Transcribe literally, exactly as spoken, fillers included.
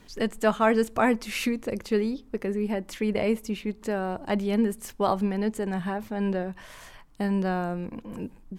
That's the hardest part to shoot, actually, because we had three days to shoot. Uh, at the end, it's twelve minutes and a half, and uh, and um,